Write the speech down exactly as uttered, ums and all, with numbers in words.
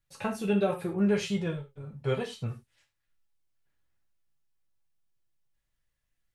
Was kannst du denn da für Unterschiede äh, berichten?